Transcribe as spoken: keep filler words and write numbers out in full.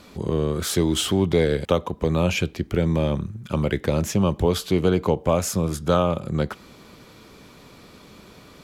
se usude tako ponašati prema Amerikancima, postoji velika opasnost da na